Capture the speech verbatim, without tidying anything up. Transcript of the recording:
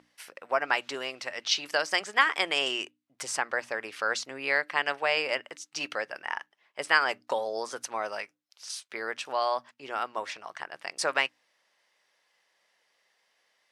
what am I doing to achieve those things? Not in a December thirty-first New Year kind of way. It, it's deeper than that. It's not like goals. It's more like spiritual, you know, emotional kind of thing. So my